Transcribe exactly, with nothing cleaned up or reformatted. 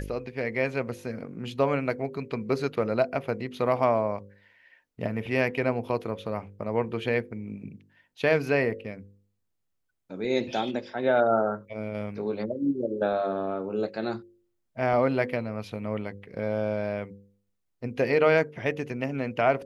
تقضي فيها اجازة، بس مش ضامن انك ممكن تنبسط ولا لأ. فدي بصراحة يعني فيها كده مخاطرة بصراحة. فانا برضو شايف ان شايف زيك يعني. طب ايه، انت عندك حاجه أم، تقولها لي ولا اقول لك انا؟ اقول لك انا مثلا، اقول لك أم، انت ايه رأيك في حتة ان احنا، انت عارف